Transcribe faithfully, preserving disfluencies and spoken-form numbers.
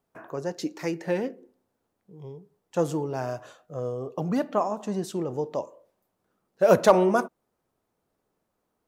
có giá trị thay thế. Cho dù là uh, ông biết rõ Chúa Giêsu là vô tội. Thế ở trong mắt